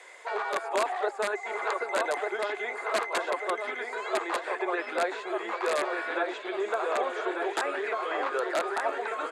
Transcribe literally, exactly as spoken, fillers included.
Und das war's besser als die Fresse deiner Flüchtlingsmannschaft. Natürlich sind wir nicht in der gleichen Liga. Ich bin in der Forschung eingegliedert.